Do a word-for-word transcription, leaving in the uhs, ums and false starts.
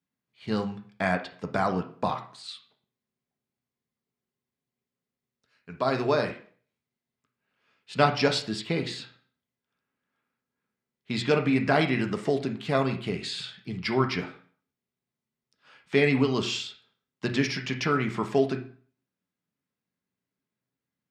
him at the ballot box. And by the way, it's not just this case. He's going to be indicted in the Fulton County case in Georgia. Fani Willis, the district attorney for Fulton